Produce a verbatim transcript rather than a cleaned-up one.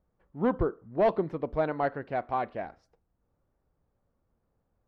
Rupert, welcome to the Planet Microcap podcast.